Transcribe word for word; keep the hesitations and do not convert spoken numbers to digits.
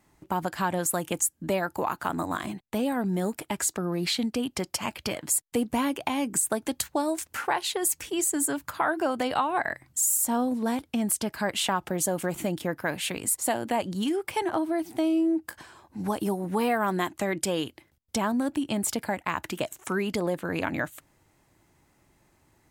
avocados like it's their guac on the line. They are milk expiration date detectives. They bag eggs like the twelve precious pieces of cargo they are. So let Instacart shoppers overthink your groceries so that you can overthink what you'll wear on that third date. Download the Instacart app to get free delivery on your